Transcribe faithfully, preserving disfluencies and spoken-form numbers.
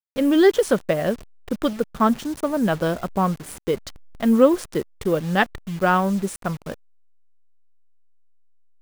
In religious affairs, to put the conscience of another upon the spit and roast it to a nut-brown discomfort.